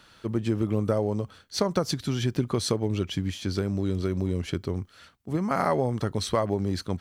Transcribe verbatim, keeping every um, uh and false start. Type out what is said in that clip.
to będzie wyglądało. No, są tacy, którzy się tylko sobą rzeczywiście zajmują, zajmują się tą, mówię, małą, taką słabą miejską